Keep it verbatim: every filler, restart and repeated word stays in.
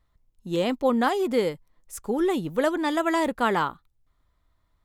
என் பொண்ணா இது, ஸ்கூல்ல இவ்வளவு நல்லவளா இருக்காளா?